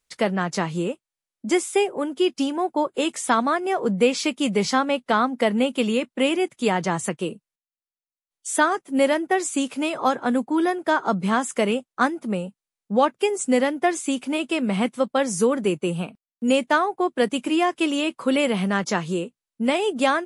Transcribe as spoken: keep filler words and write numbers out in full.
करना चाहिए, जिससे उनकी टीमों को एक सामान्य उद्देश्य की दिशा में काम करने के लिए प्रेरित किया जा सके। सात, निरंतर सीखने और अनुकूलन का अभ्यास करें। अंत में वॉटकिंस निरंतर सीखने के महत्व पर जोर देते हैं। नेताओं को प्रतिक्रिया के लिए खुले रहना चाहिए, नए ज्ञान